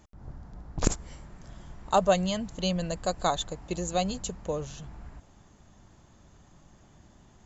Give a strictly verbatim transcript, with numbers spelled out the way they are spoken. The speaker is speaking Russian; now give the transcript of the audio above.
абонент временно какашка перезвоните позже